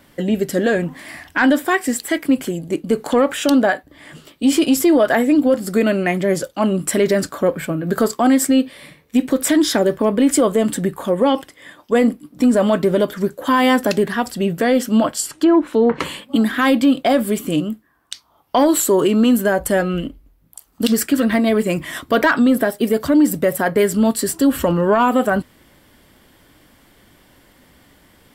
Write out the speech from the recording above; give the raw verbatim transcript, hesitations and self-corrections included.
leave it alone. And the fact is, technically, the, the corruption that you see, you see what I think what is going on in Nigeria is unintelligent corruption, because honestly, the potential, the probability of them to be corrupt when things are more developed requires that they'd have to be very much skillful in hiding everything. Also, it means that um they'll be skillful in hiding everything, but that means that if the economy is better, there's more to steal from rather than